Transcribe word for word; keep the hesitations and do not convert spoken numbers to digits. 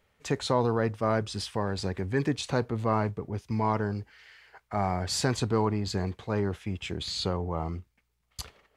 ticks all the right vibes as far as like a vintage type of vibe, but with modern uh, sensibilities and player features. So um,